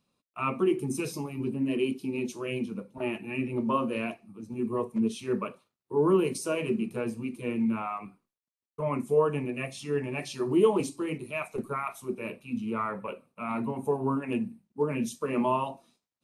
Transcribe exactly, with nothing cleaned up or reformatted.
uh, pretty consistently within that eighteen inch range of the plant, and anything above that was new growth from this year. But we're really excited because we can, um, going forward into next year, into next year, we only sprayed half the crops with that P G R, but uh, going forward, we're gonna we're gonna spray them all.